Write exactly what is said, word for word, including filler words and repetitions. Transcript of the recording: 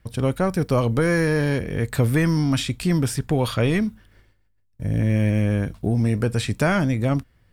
שלא הכרתי אותו, הרבה קווים משיקים בסיפור החיים. הוא מבית השיטה, אני גם